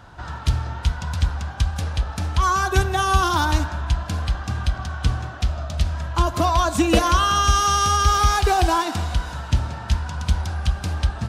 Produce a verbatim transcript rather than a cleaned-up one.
Adonai, I'll cause the